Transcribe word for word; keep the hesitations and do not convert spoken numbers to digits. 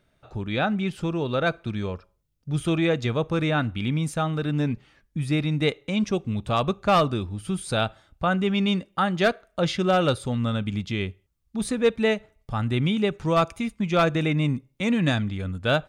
koruyan bir soru olarak duruyor. Bu soruya cevap arayan bilim insanlarının üzerinde en çok mutabık kaldığı husussa pandeminin ancak aşılarla sonlanabileceği. Bu sebeple pandemiyle proaktif mücadelenin en önemli yanı da